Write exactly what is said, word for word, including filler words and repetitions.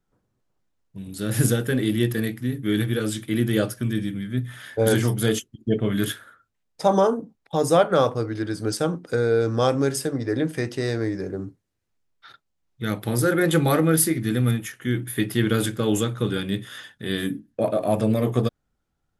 Hmm, Zaten zaten eli yetenekli. Böyle birazcık eli de yatkın dediğim gibi. Bize Evet. çok güzel çiftlik yapabilir. Tamam. Pazar ne yapabiliriz mesela? Ee, Marmaris'e mi gidelim, Fethiye'ye mi gidelim? Ya pazar bence Marmaris'e gidelim hani çünkü Fethiye birazcık daha uzak kalıyor hani e, a- adamlar o kadar